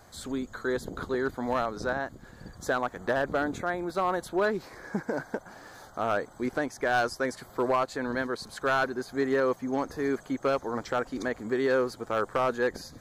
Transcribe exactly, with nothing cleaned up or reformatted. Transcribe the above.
sweet, crisp, clear from where I was at. Sound like a dad burn train was on its way. Alright, we thanks guys. Thanks for watching. Remember, subscribe to this video if you want to. Keep up. We're going to try to keep making videos with our projects.